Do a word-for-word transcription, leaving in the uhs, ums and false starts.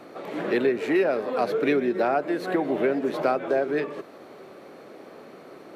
eleger as prioridades que o governo do Estado deve